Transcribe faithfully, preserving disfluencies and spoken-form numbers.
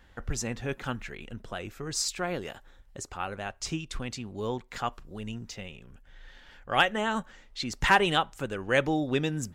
represent her country and play for Australia as part of our T twenty World Cup winning team. Right now, she's padding up for the Rebel Women's